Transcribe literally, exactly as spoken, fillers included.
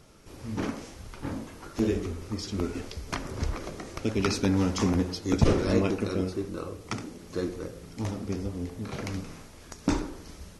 Good evening, nice to meet you. If I could just spend one or two minutes with you on the microphone. No, take that. Oh, that'd be lovely.